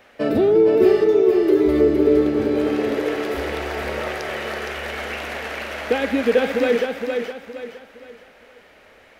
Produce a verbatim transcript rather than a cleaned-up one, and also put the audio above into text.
Thank you, the destination.